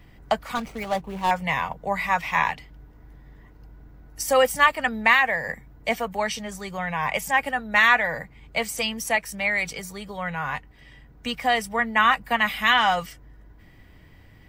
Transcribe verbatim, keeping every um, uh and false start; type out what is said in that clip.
a country like we have now or have had. So it's not going to matter if abortion is legal or not. It's not going to matter if same-sex marriage is legal or not, because we're not going to have